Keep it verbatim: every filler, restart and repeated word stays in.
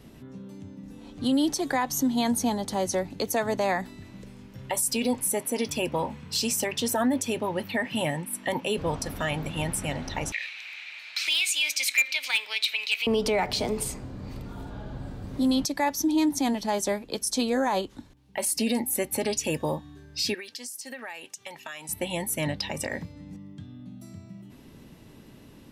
You need to grab some hand sanitizer. It's over there. A student sits at a table. She searches on the table with her hands, unable to find the hand sanitizer. Please use descriptive language when giving me directions. You need to grab some hand sanitizer. It's to your right. A student sits at a table. She reaches to the right and finds the hand sanitizer.